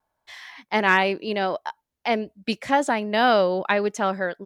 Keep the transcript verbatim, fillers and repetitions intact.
And I, you know, and because I know, I would tell her,